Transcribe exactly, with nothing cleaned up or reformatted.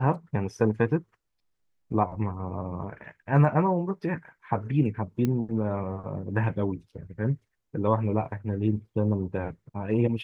ها يعني السنة اللي فاتت. لا ما انا انا ومراتي حابين حابين آه، دهب قوي يعني فاهم. اللي هو احنا لا احنا ليه نعمل دهب، آه، هي مش